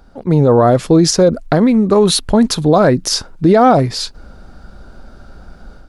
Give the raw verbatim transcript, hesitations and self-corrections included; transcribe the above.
I don't mean the rifle, he said. I mean those points of lights. The eyes.